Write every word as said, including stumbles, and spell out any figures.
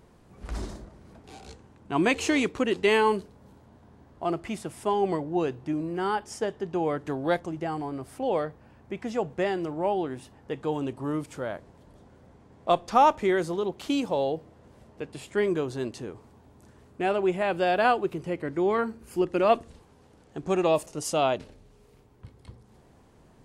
Now make sure you put it down on a piece of foam or wood. Do not set the door directly down on the floor because you'll bend the rollers that go in the groove track. Up top here is a little keyhole that the string goes into. Now that we have that out, we can take our door, flip it up, and put it off to the side.